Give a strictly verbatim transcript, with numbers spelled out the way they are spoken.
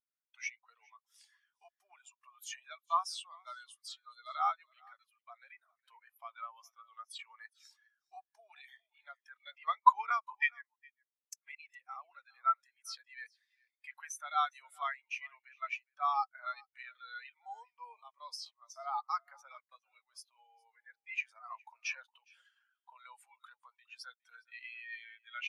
cinque Roma, oppure su Produzioni dal Basso, andate sul sito della radio, cliccate sul banner in alto e fate la vostra donazione, oppure in alternativa ancora potete venire a una delle tante iniziative che questa radio fa in giro per la città eh, e per il mondo. La prossima sarà a Casalalba due questo venerdì, ci sarà un concerto con Leo Fulcro e Pondigi set de, della